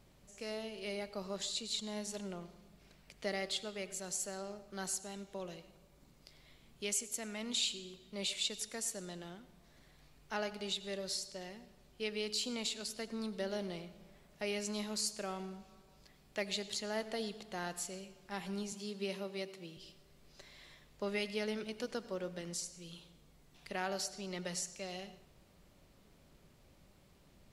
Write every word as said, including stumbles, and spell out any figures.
Je jako hořčičné zrno, které člověk zasel na svém poli. Je sice menší než všecka semena, ale když vyroste, je větší než ostatní byliny a je z něho strom, takže přilétají ptáci a hnízdí v jeho větvích. Pověděl jim i toto podobenství. Království nebeské